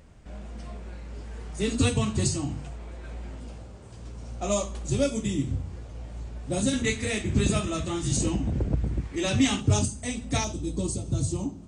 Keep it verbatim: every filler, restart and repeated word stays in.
C'est une très bonne question. Alors, je vais vous dire, dans un décret du président de la transition, il a mis en place un cadre de concertation